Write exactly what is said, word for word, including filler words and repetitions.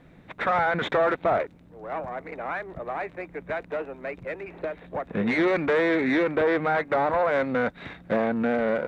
trying to start a fight. Well, I mean, I'm, I think that that doesn't make any sense whatsoever. And you and Dave, you and Dave McDonald and uh, and uh,